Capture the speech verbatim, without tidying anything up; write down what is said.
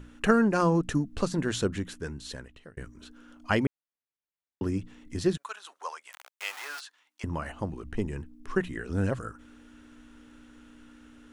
Turn now to pleasanter subjects than sanitariums. I mean, is as good as well again, and is, in my humble opinion, prettier than ever.